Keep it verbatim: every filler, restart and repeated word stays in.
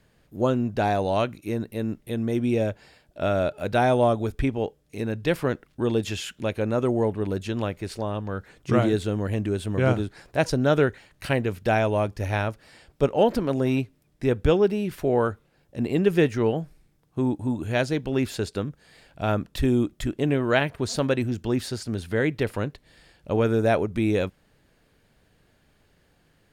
one dialogue in, in, in maybe a, uh, a dialogue with people in a different religious, like another world religion, like Islam or Judaism right. or Hinduism or yeah. Buddhism. That's another kind of dialogue to have. But ultimately, the ability for an individual who, who has a belief system um, to to interact with somebody whose belief system is very different, uh, whether that would be a